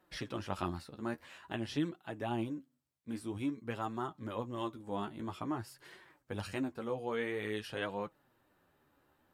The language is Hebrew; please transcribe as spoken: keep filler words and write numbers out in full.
השלטון של החמאס. זאת אומרת, אנשים עדיין מזוהים ברמה מאוד מאוד גבוהה עם החמאס, ולכן אתה לא רואה שיירות